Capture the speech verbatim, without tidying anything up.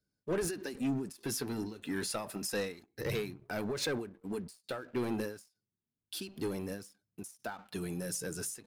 what is it that you would specifically look at yourself and say, hey, I wish I would, would start doing this, keep doing this, and stop doing this as a